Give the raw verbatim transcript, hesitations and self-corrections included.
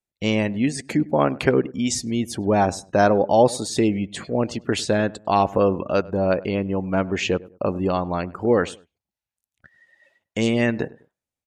and use the coupon code East Meets West. That will also save you twenty percent off of uh, the annual membership of the online course. And